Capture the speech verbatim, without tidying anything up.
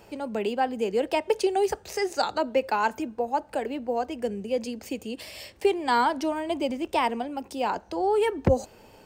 Cappuccino बड़ी वाली दे दी और कैपेचिनो ही सबसे ज़्यादा बेकार थी, बहुत कड़वी, बहुत ही गंदी अजीब सी थी। फिर ना जो उन्होंने दे दी थी कैरमल मकियातो, ये बहुत